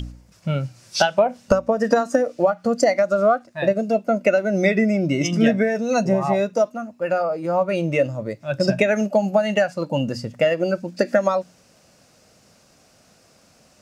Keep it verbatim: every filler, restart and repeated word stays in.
হুম তারপর তারপর যেটা আছে ওয়াটটা হচ্ছে এক হাজার ওয়াট এটা কিন্তু আপনার কেরাবিন মেড ইন ইন্ডিয়া স্টিল বের না যেহেতু আপনার এটা ই হবে ইন্ডিয়ান হবে কিন্তু কেরাবিন কোম্পানিটা আসলে কোন দেশের কেরাবিনের প্রত্যেকটা মাল